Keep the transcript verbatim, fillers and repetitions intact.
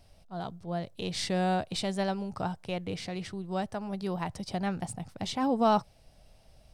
alapból, és, és ezzel a munkakérdéssel is úgy voltam, hogy jó, hát hogyha nem vesznek fel sehova,